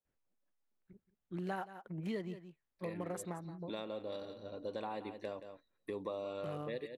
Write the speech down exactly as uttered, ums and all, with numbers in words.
لا جديدة دي، أول مرة يعني أسمع عن الموضوع. لا لا، ده ده, ده العادي بتاعه، بيبقى اه. بارد